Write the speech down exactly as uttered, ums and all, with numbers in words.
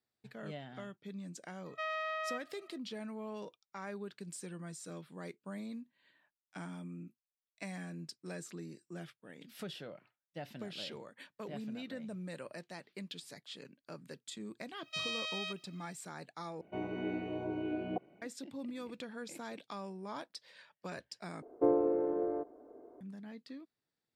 our, yeah. our opinions out. So I think in general, I would consider myself right brain, um, and Leslie left brain. For sure. Definitely. For sure. But Definitely. we meet in the middle at that intersection of the two. And I pull her over to my side. I'll, I used to pull me over to her side a lot, but um, than I do.